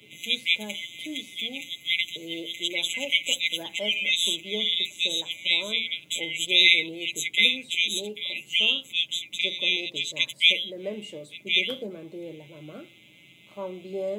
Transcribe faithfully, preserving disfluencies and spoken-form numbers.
jusqu'à tout ici. Et le reste va être pour bien fixer la couronne ou bien donner des plus, mais comme ça, je connais déjà. C'est la même chose. Vous devez demander à la maman combien